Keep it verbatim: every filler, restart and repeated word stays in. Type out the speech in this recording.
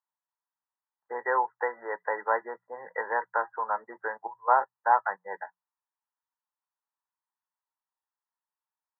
Bere urtegi eta ibaiekin edertasun handiko ingurua da gainera.